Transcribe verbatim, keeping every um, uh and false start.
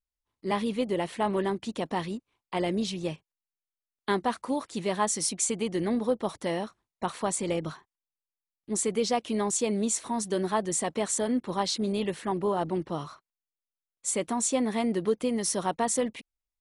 L'arrivée de la flamme olympique à Paris, à la mi-juillet. Un parcours qui verra se succéder de nombreux porteurs, parfois célèbres. On sait déjà qu'une ancienne Miss France donnera de sa personne pour acheminer le flambeau à bon port. Cette ancienne reine de beauté ne sera pas seule